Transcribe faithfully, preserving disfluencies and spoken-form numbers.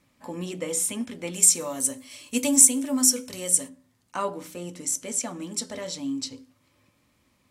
A comida é sempre deliciosa e tem sempre uma surpresa, algo feito especialmente para a gente.